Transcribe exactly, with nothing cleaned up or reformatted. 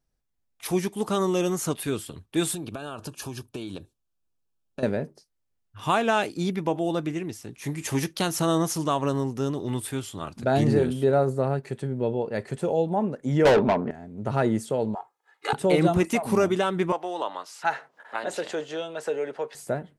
Çocukluk anılarını satıyorsun. Diyorsun ki ben artık çocuk değilim. Evet. Hala iyi bir baba olabilir misin? Çünkü çocukken sana nasıl davranıldığını unutuyorsun artık, Bence bilmiyorsun. biraz daha kötü bir baba, ya kötü olmam da iyi olmam yani. Daha iyisi olmam. Ya Kötü olacağımı empati sanmıyorum. kurabilen bir baba olamaz Heh. Mesela bence. çocuğun mesela lollipop ister.